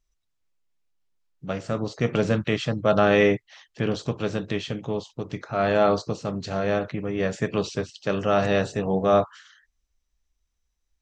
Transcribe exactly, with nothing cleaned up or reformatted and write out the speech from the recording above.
भाई साहब उसके प्रेजेंटेशन बनाए, फिर उसको प्रेजेंटेशन को उसको दिखाया, उसको समझाया कि भाई ऐसे प्रोसेस चल रहा है, ऐसे होगा।